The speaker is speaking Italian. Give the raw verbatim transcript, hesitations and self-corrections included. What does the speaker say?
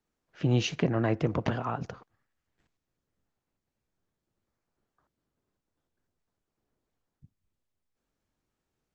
finisci che non hai tempo per altro.